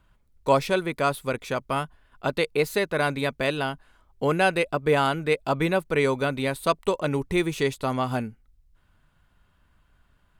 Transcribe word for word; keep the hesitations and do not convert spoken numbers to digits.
ਕੌਸ਼ਲ ਵਿਕਾਸ ਵਰਕਸ਼ਾਪਾਂ ਅਤੇ ਇਸੇ ਤਰ੍ਹਾਂ ਦੀਆਂ ਪਹਿਲਾਂ ਉਨ੍ਹਾਂ ਦੇ ਅਭਿਆਨ ਦੇ ਅਭਿਨਵ ਪ੍ਰਯੋਗਾਂ ਦੀਆਂ ਸਭ ਤੋਂ ਅਨੂਠੀ ਵਿਸ਼ੇਸ਼ਤਾਵਾਂ ਹਨ।